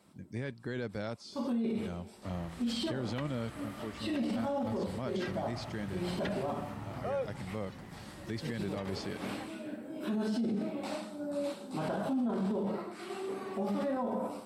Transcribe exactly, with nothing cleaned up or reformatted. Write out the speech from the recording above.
they had great at bats. You know, um, Arizona, unfortunately, not, not so much. I mean, they stranded. Uh, I can look. They stranded, obviously. At,